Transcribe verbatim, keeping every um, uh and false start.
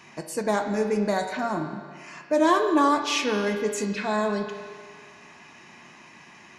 It's about moving back home. But I'm not sure if it's entirely